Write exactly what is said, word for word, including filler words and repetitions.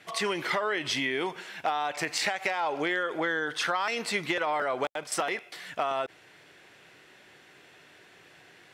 to encourage you uh, to check out. We're, we're trying to get our uh, website uh,